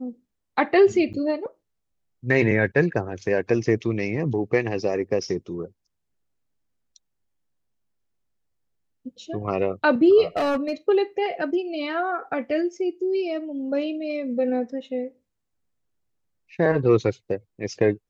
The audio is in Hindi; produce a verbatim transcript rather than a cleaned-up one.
अटल सेतु है ना? नहीं नहीं, अटल कहाँ से, अटल सेतु नहीं है, भूपेन हजारिका सेतु है अच्छा। तुम्हारा। अभी हाँ। अ, मेरे को लगता है अभी नया अटल सेतु ही है, मुंबई में बना था शायद। शायद हो सकता है इसका